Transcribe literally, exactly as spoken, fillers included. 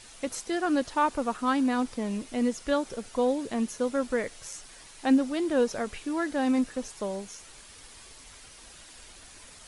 It stood on the top of a high mountain and is built of gold and silver bricks, and the windows are pure diamond crystals.